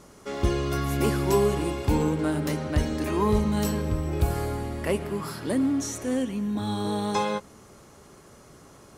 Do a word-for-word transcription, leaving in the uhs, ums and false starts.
Vlieg oor die bome met my drome, kyk hoe glinster die maan.